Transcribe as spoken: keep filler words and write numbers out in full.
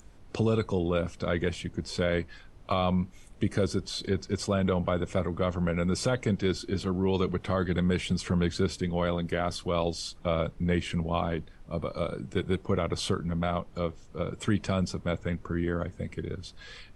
political lift, I guess you could say, um, because it's, it's it's land owned by the federal government. And the second is is a rule that would target emissions from existing oil and gas wells uh, nationwide of, uh, that, that put out a certain amount of uh, three tons of methane per year, I think it is.